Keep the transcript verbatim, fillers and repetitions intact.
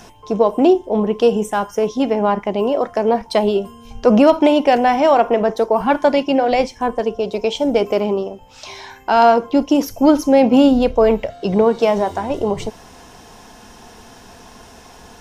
कि वो अपनी उम्र के हिसाब से ही व्यवहार करेंगे और करना चाहिए। तो गिव अप नहीं करना है और अपने बच्चों को हर तरह की नॉलेज, हर तरह की एजुकेशन देते रहनी है, आ, क्योंकि स्कूल्स में भी ये पॉइंट इग्नोर किया जाता है इमोशन